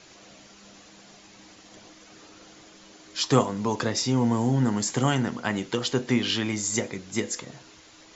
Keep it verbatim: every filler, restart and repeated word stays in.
Что он был красивым и умным и стройным, а не то что ты железяка детская.